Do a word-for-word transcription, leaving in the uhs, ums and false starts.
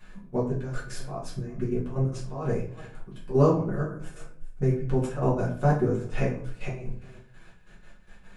what the dusky spots may be upon this body, which below on earth make people tell that fabulous tale of Cain.